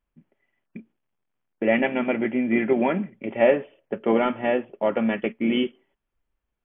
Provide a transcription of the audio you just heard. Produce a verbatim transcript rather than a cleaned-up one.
random number between zero to one, it has, the program has automatically